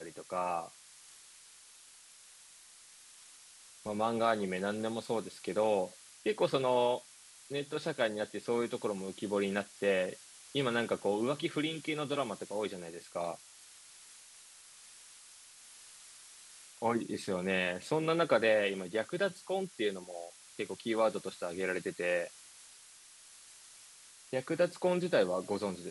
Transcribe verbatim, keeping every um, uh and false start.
たりとか、まあ、漫画、アニメ、何でもそうですけど、結構その、ネット社会になってそういうところも浮き彫りになって、今なんかこう浮気不倫系のドラマとか多いじゃないですか。多いですよね。そんな中で今略奪婚っていうのも結構キーワードとして挙げられてて、略奪婚自体はご存知